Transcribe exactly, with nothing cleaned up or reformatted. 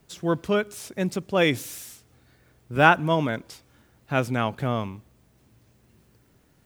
were put into place, that moment has now come.